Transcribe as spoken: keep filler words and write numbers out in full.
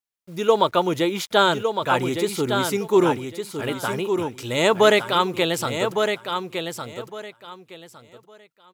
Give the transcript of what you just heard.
दिलो म्हाका म्हज्या इश्टान गाडयेचें सर्विसिंग करूंक आनी तांणी इतलें बरें काम केलें सांगतात.